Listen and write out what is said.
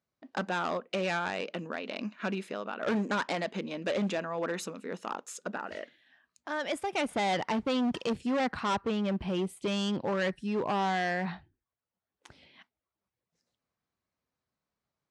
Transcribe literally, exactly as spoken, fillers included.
about A I and writing. How do you feel about it? Or not an opinion, but in general, what are some of your thoughts about it? Um, it's like I said, I think if you are copying and pasting, or if you are,